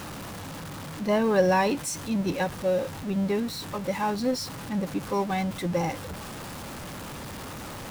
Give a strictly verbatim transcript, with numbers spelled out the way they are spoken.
There were lights in the upper windows of the houses, and the people went to bed.